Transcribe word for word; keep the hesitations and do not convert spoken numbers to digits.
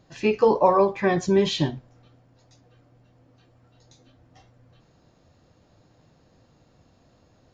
Fecal-oral transmission.